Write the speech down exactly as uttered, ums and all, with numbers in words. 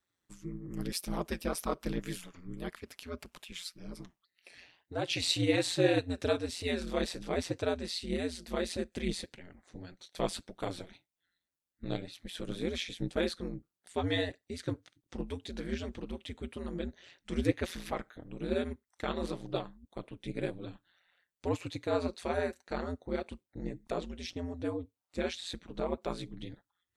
нали, стената и тя става телевизор. Някакви такива тъпоти ще се да я знам. Значи си ес е, не трябва да е си ес двайсет двайсет, трябва да е си ес двайсет трийсет, примерно, в момента. Това са показали. Нали, смисъл, разбираш ли? Това искам, това ми е, искам продукти, да виждам продукти, които на мен, дори да е кафеварка, дори да е кана за вода, когато ти грее вода. Просто ти каза, това е кана, която не е тази годишния модел, тя ще се продава тази година.